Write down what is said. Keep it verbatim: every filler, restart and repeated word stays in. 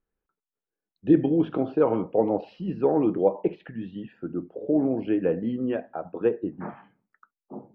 Desbrousses conserve pendant six ans le droit exclusif de prolonger la ligne à Bray-et-Buch.